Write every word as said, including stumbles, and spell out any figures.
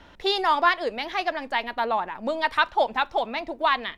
พี่น้องบ้านอื่นแม่งให้กำลังใจกันตลอดอ่ะมึงอะทับถมทับถมแม่งทุกวันอ่ะ